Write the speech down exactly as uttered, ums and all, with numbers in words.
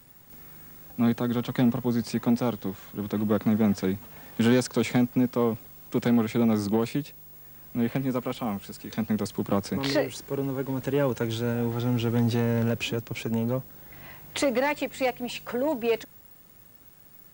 No i także czekam propozycji koncertów, żeby tego było jak najwięcej. Jeżeli jest ktoś chętny, to tutaj może się do nas zgłosić. No i chętnie zapraszam wszystkich chętnych do współpracy. Mamy już sporo nowego materiału, także uważam, że będzie lepszy od poprzedniego. Czy gracie przy jakimś klubie?